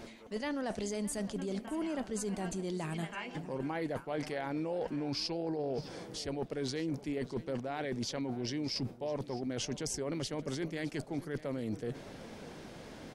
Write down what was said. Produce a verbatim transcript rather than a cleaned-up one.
Vedranno la presenza anche di alcuni rappresentanti dell'A N A. Ormai da qualche anno non solo siamo presenti ecco, per dare diciamo così, un supporto come associazione, ma siamo presenti anche concretamente.